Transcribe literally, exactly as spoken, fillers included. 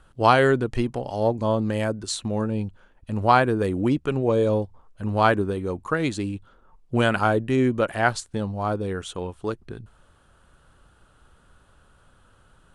Why are the people all gone mad this morning? And why do they weep and wail? And why do they go crazy? When I do but ask them why they are so afflicted.